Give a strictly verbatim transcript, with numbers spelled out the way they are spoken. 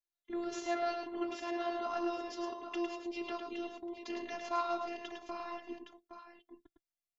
Loswerden untereinander alle und so durften jedoch ihre Punkte in der Fahrerwertung behalten.